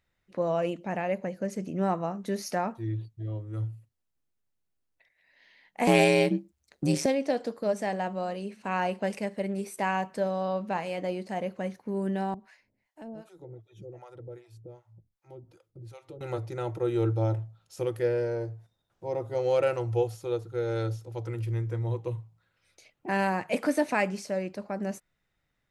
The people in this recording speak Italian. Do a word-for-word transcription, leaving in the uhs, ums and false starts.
puoi imparare qualcosa di nuovo, giusto? Sì, sì, ovvio. E di solito tu cosa lavori? Fai qualche apprendistato? Vai ad aiutare qualcuno? Eh, Comunque come dicevo la madre barista, mo- di solito ogni mattina apro io il bar, solo che ora che ho amore non posso, dato che ho fatto un incidente in moto. ah, e cosa fai di solito quando